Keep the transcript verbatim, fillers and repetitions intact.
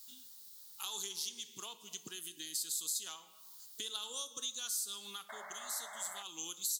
ao regime próprio de previdência social, pela obrigação na cobrança dos valores